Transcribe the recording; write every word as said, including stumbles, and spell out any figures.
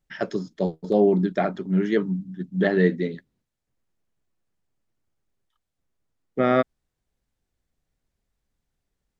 حتى التطور دي بتاع التكنولوجيا بتبهدل الدنيا.